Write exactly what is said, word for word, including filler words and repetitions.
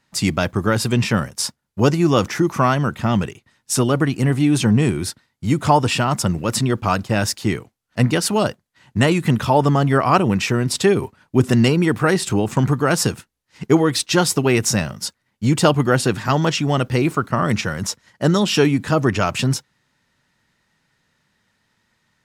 To you by Progressive Insurance. Whether you love true crime or comedy, celebrity interviews or news, you call the shots on what's in your podcast queue. And guess what? Now you can call them on your auto insurance too with the Name Your Price tool from Progressive. It works just the way it sounds. You tell Progressive how much you want to pay for car insurance, and they'll show you coverage options